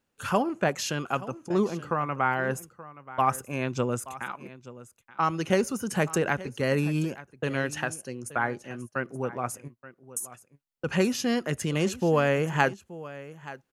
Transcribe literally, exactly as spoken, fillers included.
co-infection of the flu and coronavirus, Los Angeles County. Um, the case was detected at the Getty Center testing site in Brentwood, Los Angeles. The patient, a teenage boy, had